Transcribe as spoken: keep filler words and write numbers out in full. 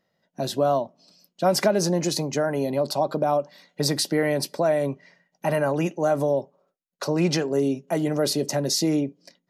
as well. John Scott has an interesting journey, and he'll talk about his experience playing at an elite level collegiately at University of Tennessee,